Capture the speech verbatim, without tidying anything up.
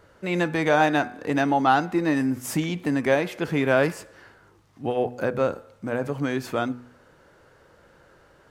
ihnen begegnen, in einem Moment, in einer Zeit, in einer geistlichen Reise, wo eben wir einfach müssen